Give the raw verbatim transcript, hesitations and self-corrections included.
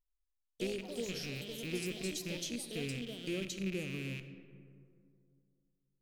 И кожу безупречно чистую и очень белую.